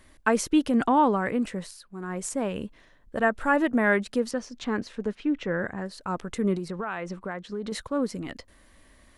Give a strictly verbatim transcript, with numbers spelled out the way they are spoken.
I speak in all our interests when I say that a private marriage gives us a chance for the future, as opportunities arise, of gradually disclosing it.